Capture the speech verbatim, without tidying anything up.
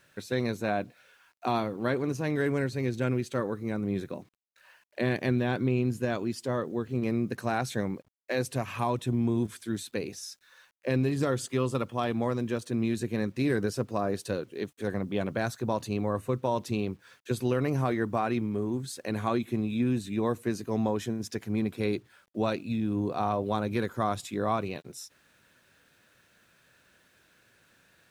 Sing is that uh, right when the second grade Winter Sing is done, we start working on the musical. And, and that means that we start working in the classroom as to how to move through space. And these are skills that apply more than just in music and in theater. This applies to if they're going to be on a basketball team or a football team, just learning how your body moves and how you can use your physical motions to communicate what you uh, want to get across to your audience.